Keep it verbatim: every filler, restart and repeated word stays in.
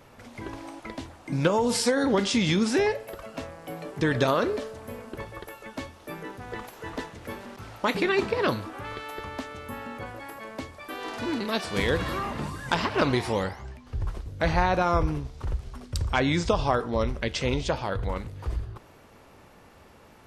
No, sir. Once you use it, they're done? Why can't I get them? Hmm, that's weird. I had them before. I had, um... I used the heart one. I changed the heart one.